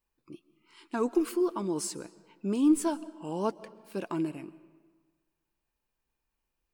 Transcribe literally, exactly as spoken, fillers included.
nie. Nou, hoekom voel almal so? Mense haat verandering.